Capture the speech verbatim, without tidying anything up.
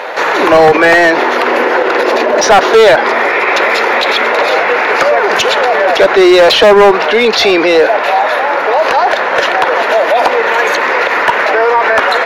No, man. It's not fair. Got the uh, showroom dream team here.